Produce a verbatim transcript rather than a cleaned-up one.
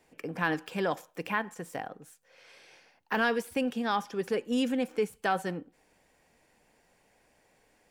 and kind of kill off the cancer cells. And I was thinking afterwards, look, even if this doesn't